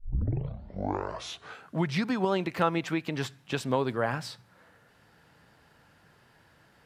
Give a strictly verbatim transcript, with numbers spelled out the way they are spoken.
grass. Would you be willing to come each week and just, just mow the grass?